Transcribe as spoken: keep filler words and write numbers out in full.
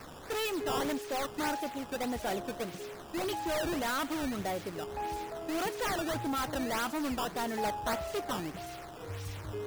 ഇത്രയും കാലം സ്റ്റോക്ക് മാർക്കറ്റിൽ കിടന്ന് കളിച്ചിട്ടും എനിക്കൊരു ലാഭവും ഉണ്ടായിട്ടില്ല. കുറച്ചാളുകൾക്ക് മാത്രം ലാഭമുണ്ടാക്കാനുള്ള തട്ടിപ്പാണിത്.